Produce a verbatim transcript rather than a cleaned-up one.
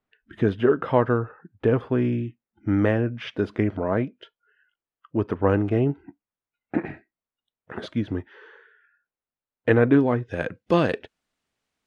because Dirk Koetter definitely managed this game right with the run game. Excuse me. And I do like that. But